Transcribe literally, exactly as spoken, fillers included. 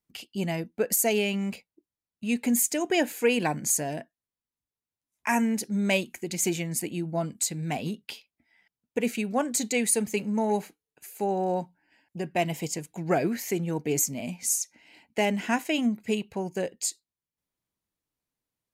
you know, but saying you can still be a freelancer and make the decisions that you want to make. But if you want to do something more for the benefit of growth in your business, then having people that